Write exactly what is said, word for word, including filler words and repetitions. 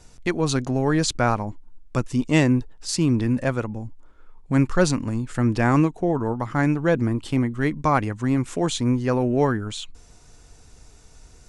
It was a glorious battle, but the end seemed inevitable, when presently from down the corridor behind the red men came a great body of reinforcing yellow warriors.